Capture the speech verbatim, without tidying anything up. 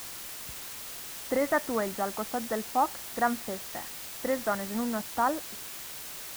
Tres atuells al costat del foc, gran festa; tres dones en un hostal